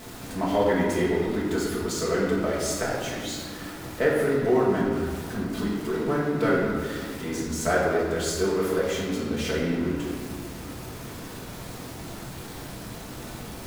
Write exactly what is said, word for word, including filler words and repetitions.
mahogany table looked as if it was surrounded by statues. Every board member completely wound down, gazing sadly at their still reflections in the shiny wood.